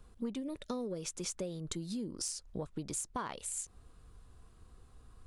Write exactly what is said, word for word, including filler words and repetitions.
We do not always disdain to use what we despise.